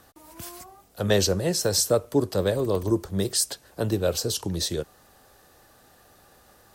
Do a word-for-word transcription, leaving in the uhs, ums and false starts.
A més a més, ha estat portaveu del grup mixt en diverses comissions.